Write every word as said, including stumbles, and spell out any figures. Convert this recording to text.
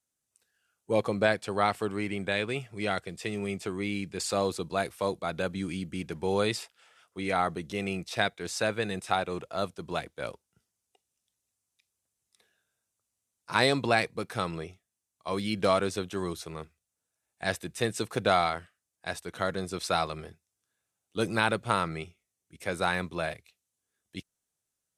Welcome back to Rockford Reading Daily. We are continuing to read The Souls of Black Folk by W E B Du Bois. We are beginning chapter seven entitled Of the Black Belt. I am black but comely, O ye daughters of Jerusalem, as the tents of Kedar, as the curtains of Solomon. Look not upon me, because I am black,